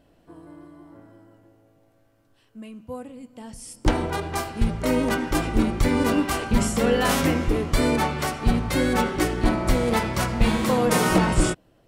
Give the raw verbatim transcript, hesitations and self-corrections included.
Me importas tú, y tú, y tú, y solamente tú, y tú, y tú, me importas.